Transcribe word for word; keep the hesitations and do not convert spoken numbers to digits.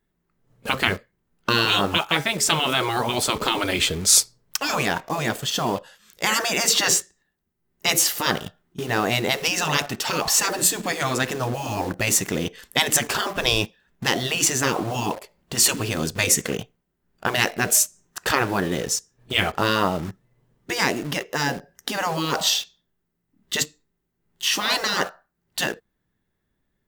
Okay. Um, well, I think some of them are also combinations. Oh, yeah. Oh, yeah, for sure. And I mean, it's just, it's funny, you know, and, and these are like the top seven superheroes like in the world, basically. And it's a company that leases out work to superheroes, basically. I mean, that, that's kind of what it is. Yeah. Um, but yeah, get, uh, give it a watch. Just try not to